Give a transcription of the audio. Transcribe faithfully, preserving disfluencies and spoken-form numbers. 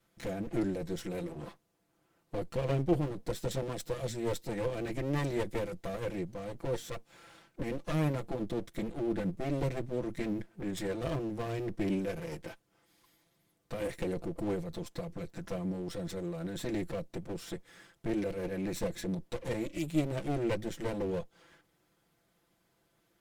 mikään yllätyslelua. Vaikka olen puhunut tästä samasta asiasta jo ainakin neljä kertaa eri paikoissa, niin aina kun tutkin uuden pilleripurkin, niin siellä on vain pillereitä. Tai ehkä joku kuivatustabletti tai muu sen sellainen silikaattipussi pillereiden lisäksi, mutta ei ikinä yllätyslelua.